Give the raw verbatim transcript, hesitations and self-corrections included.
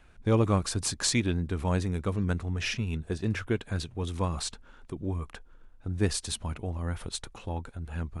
The oligarchs had succeeded in devising a governmental machine as intricate as it was vast that worked, and this despite all our efforts to clog and hamper.